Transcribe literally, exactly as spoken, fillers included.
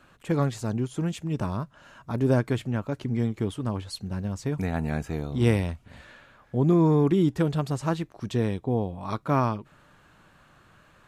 최강시사 뉴스는 십니다. 아주대학교 심리학과 김경일 교수 나오셨습니다. 안녕하세요. 네, 안녕하세요. 예, 오늘이 이태원 참사 사십구 제고 아까